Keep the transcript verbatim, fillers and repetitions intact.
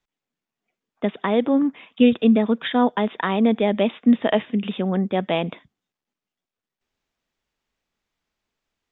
Das Album gilt in der Rückschau als eine der besten Veröffentlichungen der Band.